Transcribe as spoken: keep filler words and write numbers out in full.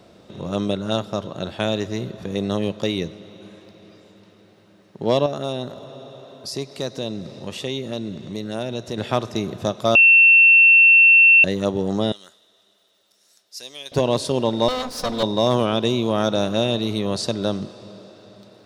وأما الآخر الحارثي فإنه يقيد. ورأى سكة وشيئا من آلة الحرث فقال أي أبو أمامة سمعت رسول الله صلى الله عليه وعلى آله وسلم